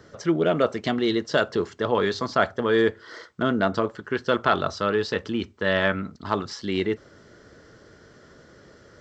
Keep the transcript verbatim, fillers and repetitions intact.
Jag tror ändå att det kan bli lite så här tufft. Det har ju som sagt, det var ju med undantag för Crystal Palace så har det ju sett lite eh, halvslirigt